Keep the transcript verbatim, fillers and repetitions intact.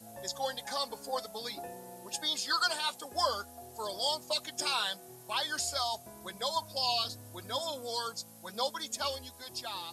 is going to come before the belief, which means you're going to have to work for a long fucking time by yourself with no applause, with no awards, with nobody telling you good job.